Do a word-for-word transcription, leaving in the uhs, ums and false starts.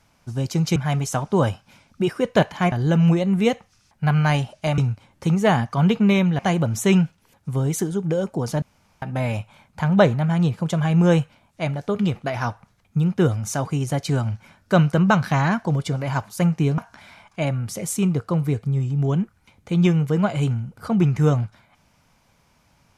Về chương trình hai mươi sáu tuổi, bị khuyết tật hay Lâm Nguyễn viết, năm nay em mình, thính giả có nickname là tay bẩm sinh. Với sự giúp đỡ của gia đình bạn bè, tháng bảy năm hai không hai không, em đã tốt nghiệp đại học. Những tưởng sau khi ra trường, cầm tấm bằng khá của một trường đại học danh tiếng, em sẽ xin được công việc như ý muốn. Thế nhưng với ngoại hình không bình thường,